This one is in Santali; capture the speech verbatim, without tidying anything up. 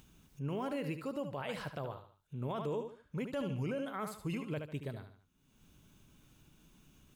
ᱱᱚᱣᱟ ᱨᱮ ᱨᱤᱠᱟᱹ ᱫᱚ ᱵᱟᱭ ᱦᱟᱛᱟᱣᱟ, ᱱᱚᱣᱟ ᱫᱚ ᱢᱤᱫᱴᱟᱝ ᱢᱩᱞᱟᱱ ᱟᱸᱥ ᱦᱩᱭᱩᱜ ᱞᱟᱹᱠᱛᱤ ᱠᱟᱱᱟ।